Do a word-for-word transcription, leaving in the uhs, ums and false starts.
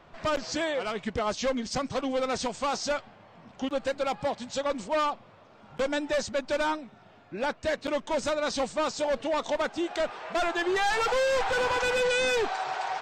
Passé à la récupération, il centre à nouveau dans la surface. Coup de tête de la porte une seconde fois. De Mendes maintenant. La tête de Cosa dans la surface. Retour acrobatique. Balle déviée. Le but de Mendes.